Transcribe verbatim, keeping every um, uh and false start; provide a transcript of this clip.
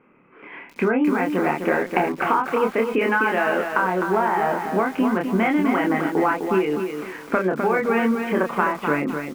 Dream Resurrector and coffee aficionado, I love working with men and women like you, from the boardroom to the classroom.